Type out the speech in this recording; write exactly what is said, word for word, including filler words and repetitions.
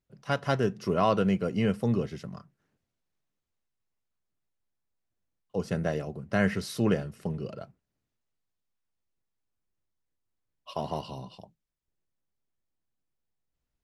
他他的主要的那个音乐风格是什么？后现代摇滚，但是是苏联风格的。好好好好好，